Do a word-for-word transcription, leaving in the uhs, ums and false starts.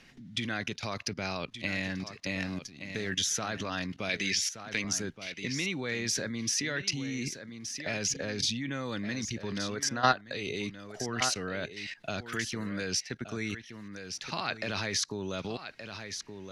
do not get talked about, and talked and about, and they are just sidelined by these things that, in many ways, I mean, C R T, ways, I mean, C R T as as you know, and many as, people as know, it's know, not a, a know, course or a, a, a curriculum that is typically taught at a high school level. At a high school level.